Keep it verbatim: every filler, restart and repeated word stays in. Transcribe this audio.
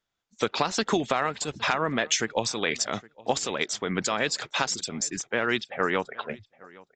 The classical varactor parametric oscillator oscillates when the diode's capacitance is varied periodically.